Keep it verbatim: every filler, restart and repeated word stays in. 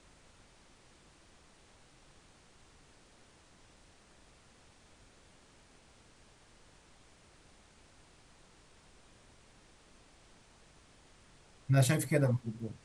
انا شايف كده برضه.